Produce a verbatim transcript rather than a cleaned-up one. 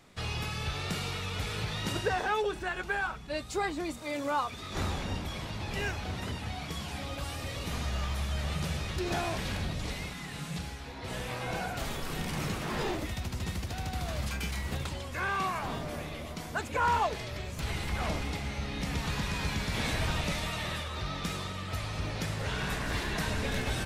What the hell was that about? The treasury's being robbed. Let's go!